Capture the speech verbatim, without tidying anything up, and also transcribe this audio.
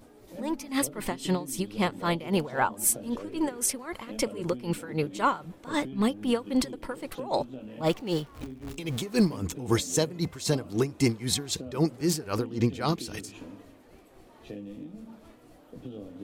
LinkedIn has professionals you can't find anywhere else, including those who aren't actively looking for a new job, but might be open to the perfect role, like me. In a given month, over seventy percent of LinkedIn users don't visit other leading job sites.